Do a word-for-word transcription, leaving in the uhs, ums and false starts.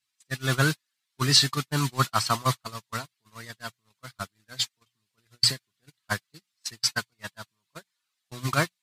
state level police recruitment board আছামৰ ফালৰ পৰা পুনৰ ইয়াতে আপোনালোকৰ হাবিলদাৰ পোষ্ট মুকলি হৈছে টোটেল থাৰ্টি ছিক্সটাকৈ ইয়াতে আপোনালোকৰ হোমগাৰ্ড